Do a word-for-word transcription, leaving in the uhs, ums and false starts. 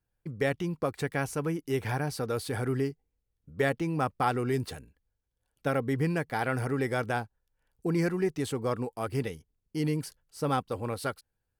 Batting पक्षका सबै एघार सदस्यहरूले ब्याटिङमा पालो लिन्छन्, तर विभिन्न कारणहरूले गर्दा उनीहरूले त्यसो गर्नुअघि नै इनिङ्स समाप्त हुन सक्छ।